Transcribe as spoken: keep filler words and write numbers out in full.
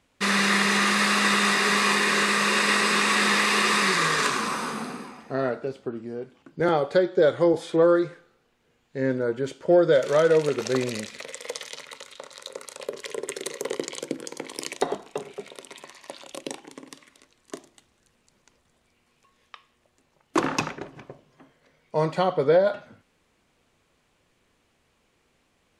Alright, that's pretty good. Now I'll take that whole slurry and uh, just pour that right over the beans. On top of that,